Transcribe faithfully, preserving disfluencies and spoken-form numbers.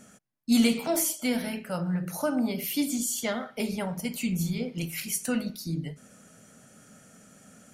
Il est considéré comme le premier physicien ayant étudié les cristaux liquides.